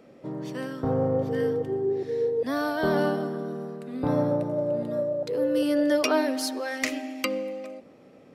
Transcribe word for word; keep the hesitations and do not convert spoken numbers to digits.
Feel, feel, no, no, no, do me in the worst way.